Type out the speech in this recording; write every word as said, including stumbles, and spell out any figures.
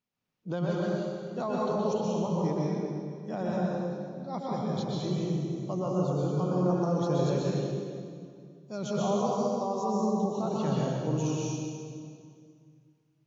demek yahut da oruç tutmamak değil. Yani gaflet kişi pazartesi günü bana inanlar yükselecek. Yani şöyle ağzını, ağzını kokarken oruç